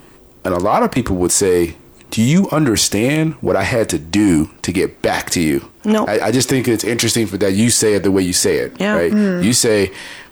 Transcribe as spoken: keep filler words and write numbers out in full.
And a lot of people would say, do you understand what I had to do to get back to you? No. I, I just think it's interesting for that you say it the way you say it. Yeah. Right? Mm. You say,